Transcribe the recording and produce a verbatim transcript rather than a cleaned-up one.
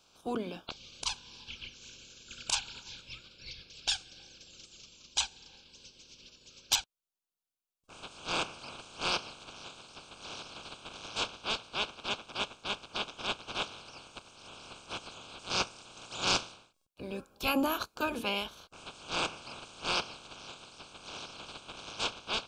roule. Le canard colvert.